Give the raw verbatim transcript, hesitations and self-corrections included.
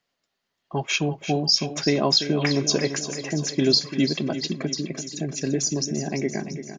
Auch Jean-Paul Sartres Ausführungen zur Existenzphilosophie wird im Artikel zum Existentialismus näher eingegangen.